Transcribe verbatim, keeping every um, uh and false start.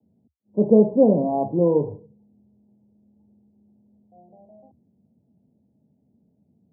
तो कैसे हैं आप लोग?